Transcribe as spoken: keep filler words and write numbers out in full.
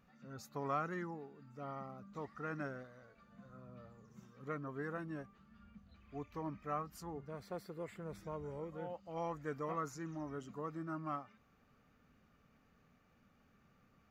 stolariju, da to krene renoviranje u tom pravcu. Da, sad ste došli na slavu ovde. O, ovde dolazimo već godinama.